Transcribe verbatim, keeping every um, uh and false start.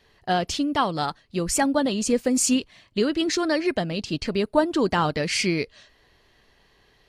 呃，听到了有相关的一些分析。李卫兵说呢，日本媒体特别关注到的是